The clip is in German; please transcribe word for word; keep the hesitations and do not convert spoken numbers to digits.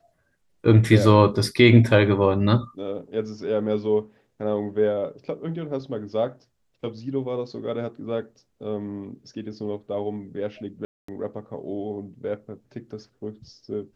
irgendwie Ja, so das Gegenteil geworden, ne? ne? Jetzt ist eher mehr so, keine Ahnung, wer, ich glaube, irgendjemand hat es mal gesagt, ich glaube, Sido war das sogar, der hat gesagt, ähm, es geht jetzt nur noch darum, wer schlägt welchen Rapper K O und wer vertickt das größte